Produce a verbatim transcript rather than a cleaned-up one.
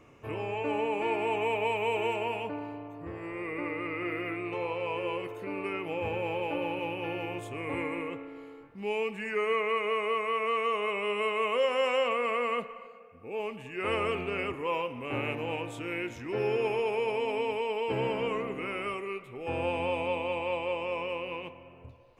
Mon Dieu, bon Dieu, les ramène en séjour vers toi.